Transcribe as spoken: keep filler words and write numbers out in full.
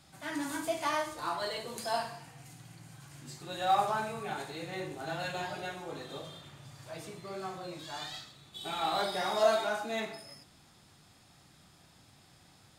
Sir नमस्ते sir. अस्सलाम वालेकुम सर। इसको तो जवाब आ क्यों क्या तेरे मना कर ना क्या बोले तो ऐसी बोलना कोई सर। हाँ और क्या हो रहा क्लास में?